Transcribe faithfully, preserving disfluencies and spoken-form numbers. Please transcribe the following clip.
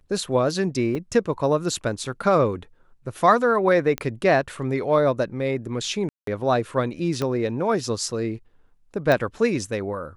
This was, indeed, typical of the Spencer Code. The farther away they could get from the oil that made the machinery of life run easily and noiselessly, the better pleased they were.